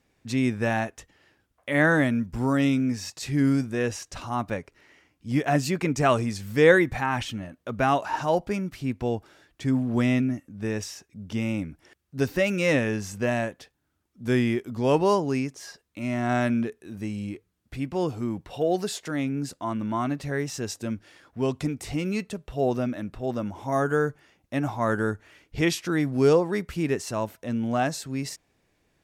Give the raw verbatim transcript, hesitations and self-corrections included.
that Aaron brings to this topic. You, as you can tell, he's very passionate about helping people to win this game. The thing is that the global elites and the people who pull the strings on the monetary system will continue to pull them and pull them harder and harder. History will repeat itself unless we